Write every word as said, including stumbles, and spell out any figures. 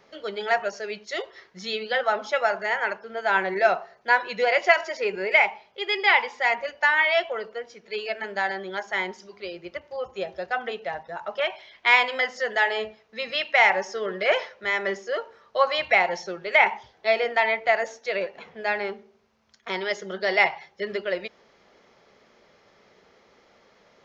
കുഞ്ഞുങ്ങളെ പ്രസവിച്ചും ജീവികൾ വംശവർധന നടത്തുന്നതാണല്ലോ നാം ഇതുവരെ ചർച്ച ചെയ്തത് അല്ലെ. ഇതിന്റെ അടിസ്ഥാനത്തിൽ താഴെ കൊടുത്ത ചിത്രീകരണം എന്താണ് നിങ്ങൾ സയൻസ് ബുക്കിൽ എഴുതിയിട്ട് പൂർത്തിയാക്കുക, കംപ്ലീറ്റ് ആക്കുക. ഓക്കെ, ആനിമൽസ് എന്താണ് വിവി പാരസും ഉണ്ട്, മാമൽസ് ഒവി പാരസും ഉണ്ട് അല്ലെ. അതിൽ എന്താണ് ടെറസ്ട്രിയൽ എന്താണ് ആനിമൽസ് മൃഗം അല്ലെ, ജന്തുക്കളെ